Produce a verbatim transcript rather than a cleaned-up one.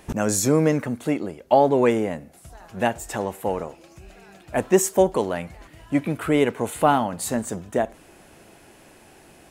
Now zoom in completely, all the way in. That's telephoto. At this focal length, you can create a profound sense of depth